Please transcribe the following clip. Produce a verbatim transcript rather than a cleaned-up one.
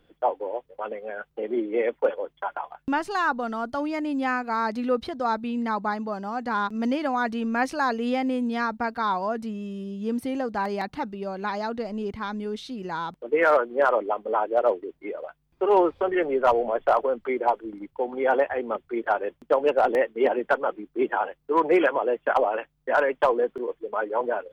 တောက်တော့မြန်မာနိုင်ငံနေပြည်ရဲ့အဖွဲ့ကိုချတာပါမတ်လပေါ့နော်သုံးရက်နေ့ညကဒီလိုဖြစ်သွားပြီးနောက်ပိုင်းပေါ့နော်ဒါမနေ့တုန်းကဒီမတ်လလေးရက်နေ့ညဘက်ကရောဒီရေမဆေးလုပ်သားတွေကထပ်ပြီးတော့လာရောက်တဲ့အနေအထားမျိုးရှိလားမနေ့ကတော့ညတော့လာမလာကြတော့ဘူးကြည့်ရပါသူတို့စွန့်ပြစ်နေစားပုံမှာရှာခွင့်ပေးထားပြီးကုမ္ပဏီကလည်းအဲ့မှာပေးထားတယ်ကြောင်မြက်ကလည်းနေရာတွေတတ်မှတ်ပြီးပေးထားတယ်သူတို့နေ့လည်မှလည်းရှားပါတယ်ရှားတဲ့ကြောက်လဲသူတို့အပြင်မှာရောင်းကြတယ်